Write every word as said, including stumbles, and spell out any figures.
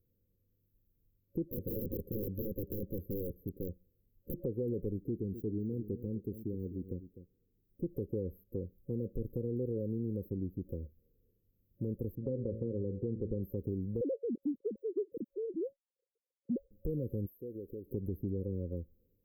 Tutto crede che è vuota carta fossile, occasione per il cui conseguimento tanto si agita. Tutto questo è un apportare loro la minima felicità, mentre si dà da fare la gente pensa che il bene appena consegue quel che desiderava,